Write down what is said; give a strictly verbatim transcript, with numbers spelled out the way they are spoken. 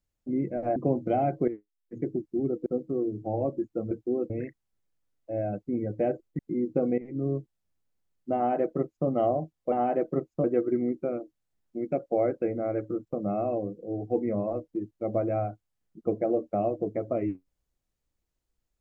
e, é, encontrar, conhecer cultura, ter tantos hobbies também, pessoas, também, é, assim, até e também no, na área profissional. Na área profissional de abrir muita, muita porta aí na área profissional, ou home office, trabalhar em qualquer local, qualquer país.